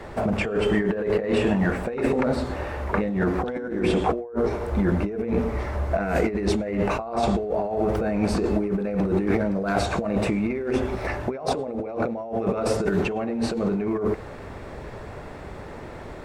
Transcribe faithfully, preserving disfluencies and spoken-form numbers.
Church, for your dedication and your faithfulness in your prayer, your support, your giving. Uh, it has made possible all the things that we have been able to do here in the last twenty-two years. We also want to welcome all of us that are joining some of the newer